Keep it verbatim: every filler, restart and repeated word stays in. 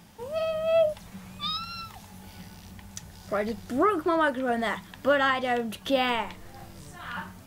I just broke my microphone there, but I don't care.